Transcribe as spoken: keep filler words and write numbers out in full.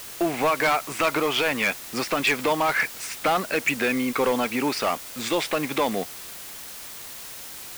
Uwaga, zagrożenie! Zostańcie w domach, stan epidemii koronawirusa. Zostań w domu.